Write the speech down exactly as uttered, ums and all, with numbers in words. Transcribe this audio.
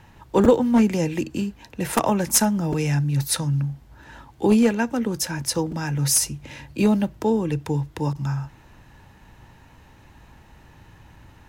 O loo mai le alii le whaolatanga o e ami o tonu. O ia lava lo tātou malosi i ona pō le puapua ngā.